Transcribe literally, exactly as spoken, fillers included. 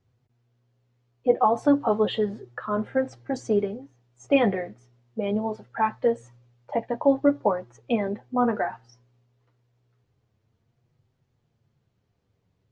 It also publishes conference proceedings, standards, manuals of practice, technical reports, and monographs.